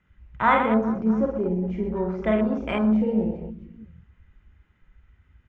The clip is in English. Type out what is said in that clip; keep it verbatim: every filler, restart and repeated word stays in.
And as discipline through both studies and training.